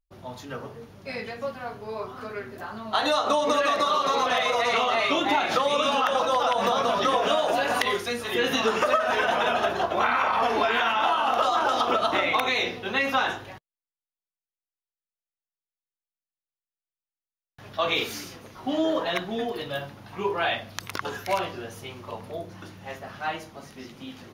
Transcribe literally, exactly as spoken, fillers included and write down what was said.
어 진짜로? 예 멤버들하고 그거를 이렇게 나눠. 아니요, no no no no no no no no no no no no no sensitive sensitive. Wow wow. Okay, the next one. Okay, who and who in the group right will fall into the same goal? Who has the highest possibility to